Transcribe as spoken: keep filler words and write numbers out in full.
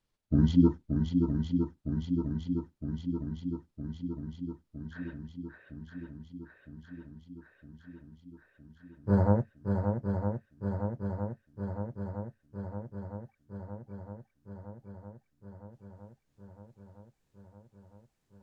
Pois é, pois é, pois é, pois é, pois é, pois é, pois é, pois é, pois é, pois é, pois é, pois é, pois é, pois é, pois é, pois é, pois é, pois é, aham, aham, aham, aham, aham, aham, aham, aham, aham, aham, aham, aham, aham, aham, aham, aham, aham, aham, aham, aham.